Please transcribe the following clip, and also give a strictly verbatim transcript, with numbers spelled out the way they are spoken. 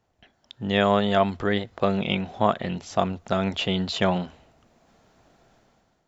Neo Yam Peng Eng Huat and Sam Tan Chin Siong